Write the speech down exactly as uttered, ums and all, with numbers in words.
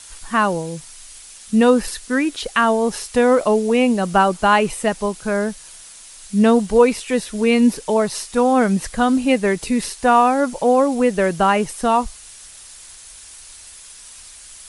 Howl. No screech owl stir a wing about thy sepulchre. No boisterous winds or storms come hither to starve or wither thy soft